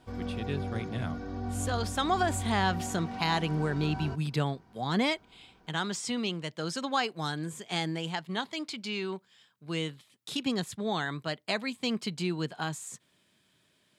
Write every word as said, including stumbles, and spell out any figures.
which it is right now. So some of us have some padding where maybe we don't want it, and I'm assuming that those are the white ones, and they have nothing to do with keeping us warm, but everything to do with us